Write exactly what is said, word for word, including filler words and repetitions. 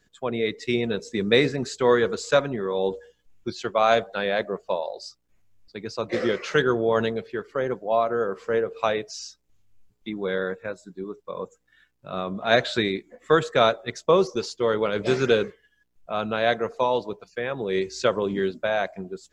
twenty eighteen. It's the amazing story of a seven-year-old who survived Niagara Falls. So I guess I'll give you a trigger warning. If you're afraid of water or afraid of heights, beware. It has to do with both. Um, I actually first got exposed to this story when I visited uh, Niagara Falls with the family several years back and just